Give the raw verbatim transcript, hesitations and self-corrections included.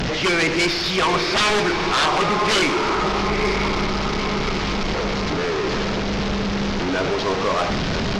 Dieu était si ensemble à redouter. Mais nous n'avons encore à